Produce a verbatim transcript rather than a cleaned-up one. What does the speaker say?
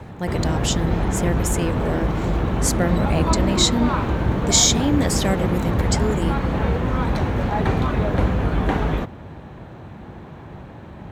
like adoption, surrogacy, or sperm or egg donation, the shame that started with infertility